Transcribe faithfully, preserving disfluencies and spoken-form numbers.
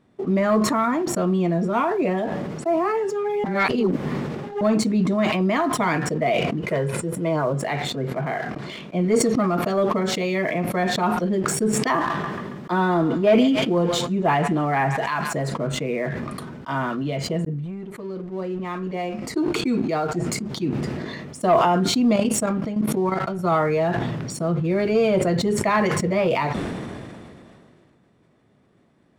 mail time. So me and Azaria say hi, Azaria. How are you? Going to be doing a mail time today because this mail is actually for her. And this is from a fellow crocheter and fresh off the hook sister, um, Yeti, which you guys know her as the Obsessed Crocheter. Um, yeah, she has a beautiful little boy, Yami Day. Too cute, y'all, just too cute. So um, she made something for Azaria. So here it is. I just got it today, actually.